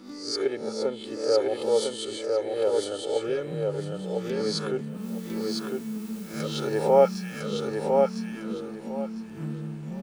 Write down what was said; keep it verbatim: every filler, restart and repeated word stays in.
Est-ce que les personnes qui étaient avant toi se faisaient avec un problème, avec un problème, ou est-ce que, ou est-ce que, parce que des fois, parce que des fois,